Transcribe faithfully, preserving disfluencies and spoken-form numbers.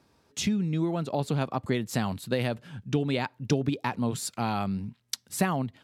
Two newer ones also have upgraded sound. So they have Dolby Dolby Atmos um, sound